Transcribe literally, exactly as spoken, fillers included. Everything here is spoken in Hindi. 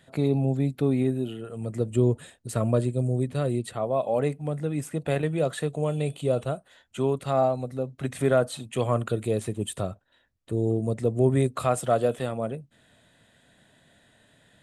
के मूवी तो ये र- मतलब जो संभाजी का मूवी था ये छावा, और एक मतलब इसके पहले भी अक्षय कुमार ने किया था जो था मतलब पृथ्वीराज चौहान करके ऐसे कुछ था। तो मतलब वो भी एक खास राजा थे हमारे।